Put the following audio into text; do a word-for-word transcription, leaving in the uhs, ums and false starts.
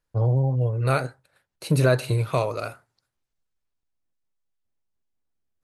哦，那听起来挺好的。